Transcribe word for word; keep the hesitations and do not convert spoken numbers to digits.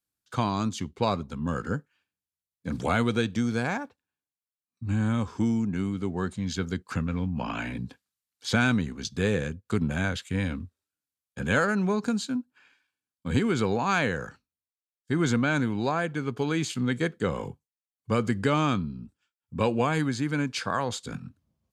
cons who plotted the murder. And why would they do that? Well, who knew the workings of the criminal mind? Sammy was dead, couldn't ask him. And Aaron Wilkinson? Well, he was a liar. He was a man who lied to the police from the get-go about the gun, about why he was even in Charleston.